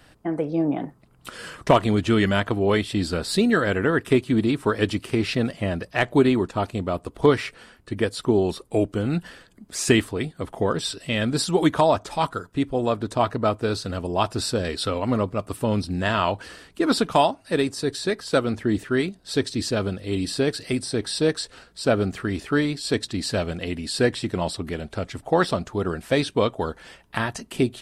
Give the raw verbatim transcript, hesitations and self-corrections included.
and the union. Talking with Julia McEvoy. She's a senior editor at K Q E D for Education and Equity. We're talking about the push to get schools open safely, of course. And this is what we call a talker. People love to talk about this and have a lot to say. So I'm going to open up the phones now. Give us a call at eight six six, seven three three, six seven eight six, eight six six, seven three three, six seven eight six. You can also get in touch, of course, on Twitter and Facebook. We're at K Q